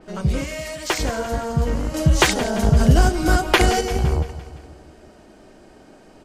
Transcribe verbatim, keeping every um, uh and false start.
I'm here to show, show I love my